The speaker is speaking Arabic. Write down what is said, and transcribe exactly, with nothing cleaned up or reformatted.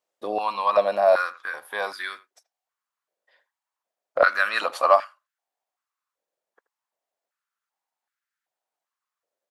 دهون ولا منها في- فيها زيوت. جميلة بصراحة.